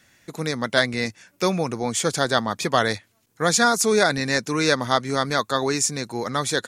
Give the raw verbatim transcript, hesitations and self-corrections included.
ခုနှစ်မတိုင်ခင်သုံးပုံတစ်ပုံလျှော့ချကြမှာဖြစ်ပါတယ်။ရုရှားအစိုးရအနေနဲ့သူတို့ရဲ့မဟာဗျူဟာမြောက်ကာကွယ်ရေးစနစ်ကိုအနောက်ရှက်